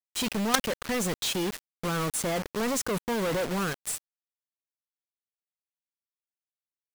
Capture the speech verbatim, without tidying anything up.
"She can walk at present, Chief," Ronald said. "Let us go forward at once."